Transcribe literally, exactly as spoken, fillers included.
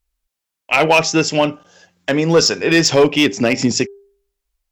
I watched this one. I mean, listen, it is hokey. It's nineteen sixty.